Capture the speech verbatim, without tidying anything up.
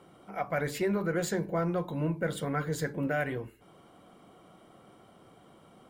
apareciendo de vez en cuando como un personaje secundario.